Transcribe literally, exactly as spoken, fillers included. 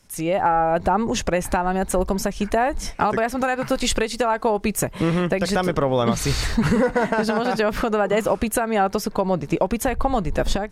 a tam už prestávam ja celkom sa chytať. Alebo tak... ja som to rád totiž prečítala ako opice. Mm-hmm, tak tam to... je problém asi. Takže môžete obchodovať aj s opicami, ale to sú komodity. Opica je komodita však.